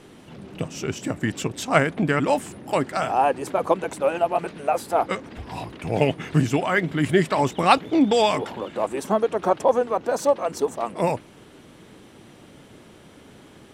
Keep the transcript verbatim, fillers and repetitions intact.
Das ist ja wie zu Zeiten der Luftbrücke. Ja, diesmal kommt der Knollen aber mit dem Laster. Äh, pardon, wieso eigentlich nicht aus Brandenburg? Oh, da weiß man mit der Kartoffeln was Besseres anzufangen. Oh.